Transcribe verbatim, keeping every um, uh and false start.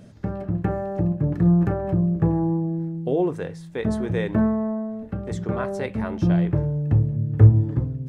All of this fits within this chromatic hand shape.